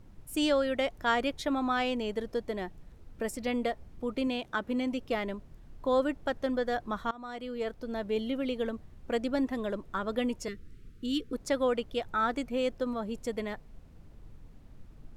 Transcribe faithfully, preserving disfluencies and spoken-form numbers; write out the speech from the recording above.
സിഒയുടെ കാര്യക്ഷമമായ നേതൃത്വത്തിന് president പുടിനെ അഭിനന്ദിക്കാനും Covid പത്തൊൻപത് മഹാമാരി ഉയർത്തുന്ന വെല്ലുവിളികളും പ്രതിബന്ധങ്ങളും അവഗണിച്ച് ഈ ഉച്ചകോടിക്ക് ആതിഥേയത്വം വഹിച്ചതിന്